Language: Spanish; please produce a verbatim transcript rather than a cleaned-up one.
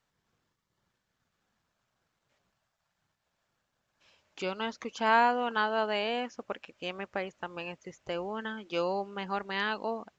Yo no he escuchado nada de eso porque aquí en mi país también existe una. Yo mejor me hago